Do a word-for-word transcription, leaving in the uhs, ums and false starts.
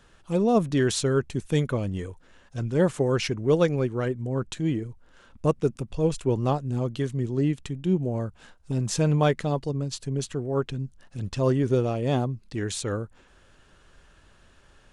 I love, dear sir, to think on you, and therefore should willingly write more to you, but that the post will not now give me leave to do more than send my compliments to Mister Wharton, and tell you that I am, dear sir,